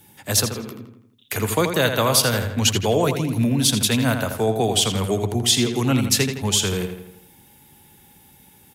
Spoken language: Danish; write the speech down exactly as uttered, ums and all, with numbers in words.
Altså, kan du frygte, at der også er måske borgere i din kommune, som tænker, at der foregår, som Roger Buch siger, underlige ting hos... Øh